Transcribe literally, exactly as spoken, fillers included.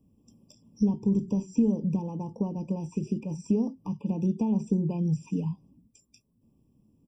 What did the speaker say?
L'aportació de l'adequada classificació acredita la solvència.